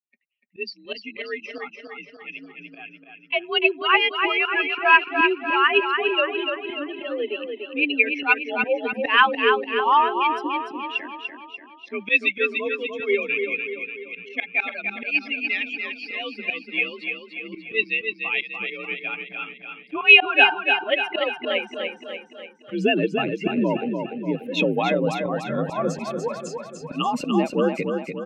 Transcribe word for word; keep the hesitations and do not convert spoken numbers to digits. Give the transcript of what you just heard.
This legendary truck is getting really bad. And when you buy a Toyota truck, you buy Toyota capability, meaning your truck will hold value long into the future. So visit your local Toyota and check out amazing national sales event deals. Visit buy toyota dot com. Toyota, let's go places. Presented by T-Mobile, the official wireless partner of Odyssey Sports. An awesome network and